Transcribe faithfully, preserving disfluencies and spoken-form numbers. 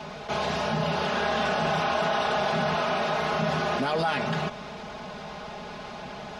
Now Lang.